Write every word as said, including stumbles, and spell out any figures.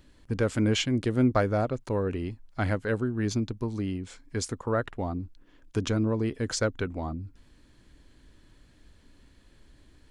The definition given by that authority, I have every reason to believe, is the correct one, the generally accepted one.